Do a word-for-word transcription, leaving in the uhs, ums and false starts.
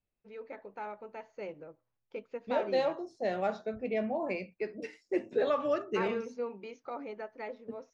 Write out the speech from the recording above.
viu o que estava acontecendo? O que que você Meu Deus faria? do céu, acho que eu queria morrer, porque, pelo amor de Aí os Deus. zumbis correndo atrás de você.